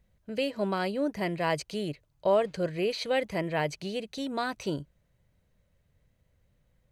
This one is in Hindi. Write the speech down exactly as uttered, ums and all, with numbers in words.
वे हुमायूँ धनराजगीर और धुर्रेश्वर धनराजगीर की माँ थीं।